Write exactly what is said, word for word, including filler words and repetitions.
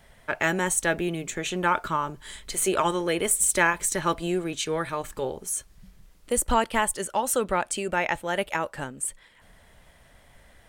at m s w nutrition dot com to see all the latest stacks to help you reach your health goals. This podcast is also brought to you by Athletic Outcomes.